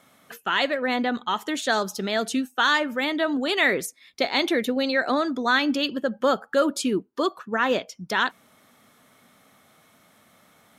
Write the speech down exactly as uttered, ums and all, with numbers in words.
five at random off their shelves to mail to five random winners. To enter to win your own blind date with a book, go to book riot dot com.